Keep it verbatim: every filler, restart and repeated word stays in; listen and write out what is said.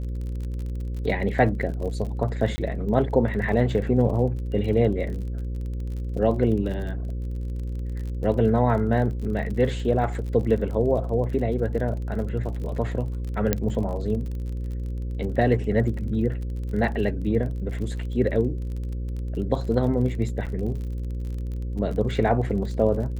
يعني فجة أو صفقات فاشلة. يعني مالكم إحنا حاليا شايفينه أهو في الهلال، يعني الراجل الراجل نوعا ما ما قدرش يلعب في التوب ليفل. هو هو في لعيبة كده أنا بشوفها بتبقى طفرة، عملت موسم عظيم، انتقلت لنادي كبير، نقلة كبيرة بفلوس كتير قوي، الضغط ده هم مش بيستحملوه، ما يقدروش يلعبوا في المستوى ده،